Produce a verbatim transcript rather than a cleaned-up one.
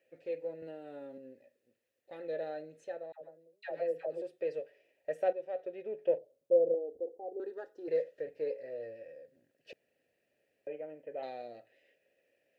Anche con quando era iniziata la pandemia è stato sospeso, è stato fatto di tutto per per farlo ripartire perché, ehm, c praticamente da